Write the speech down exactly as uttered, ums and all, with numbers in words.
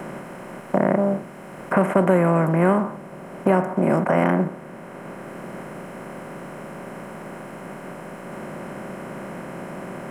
Kafa da yormuyor, yatmıyor da yani.